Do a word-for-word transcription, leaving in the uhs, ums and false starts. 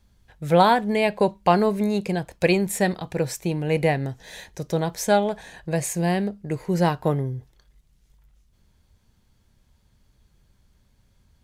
Vládne jako panovník nad princem a prostým lidem. Toto napsal ve svém Duchu zákonů.